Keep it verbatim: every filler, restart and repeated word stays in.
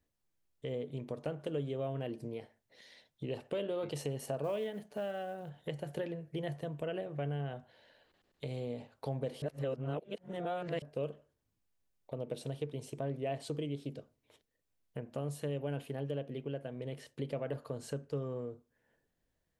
eh, importante lo lleva a una línea. Y después, luego que se desarrollan esta- estas tres lin- líneas temporales, van a eh, converger de una única reactor cuando el personaje principal ya es súper viejito. Entonces, bueno, al final de la película también explica varios conceptos